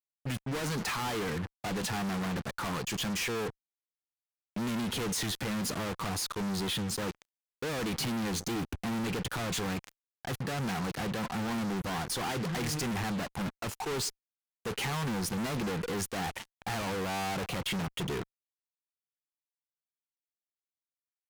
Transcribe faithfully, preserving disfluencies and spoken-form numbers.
wasn't tired by the time I wound up at college, which I'm sure many kids whose parents are classical musicians, like, they're already ten years deep, and when they get to college, they're like, I've done that, like, I don't, I want to move on. So I, I just didn't have that point. Of course, the counter is, the negative is that I had a lot of catching up to do.